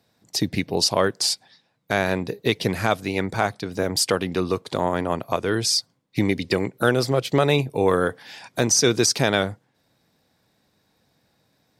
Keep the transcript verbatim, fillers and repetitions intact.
to people's hearts. And it can have the impact of them starting to look down on others who maybe don't earn as much money, or, and so this kind of